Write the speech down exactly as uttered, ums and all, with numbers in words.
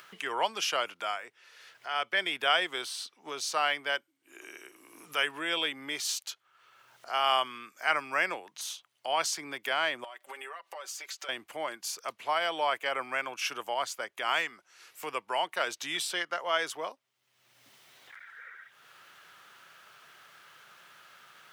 You were on the show today. Uh, Benny Davis was saying that uh, they really missed um, Adam Reynolds icing the game. Like, when you're up by sixteen points, a player like Adam Reynolds should have iced that game for the Broncos. Do you see it that way as well?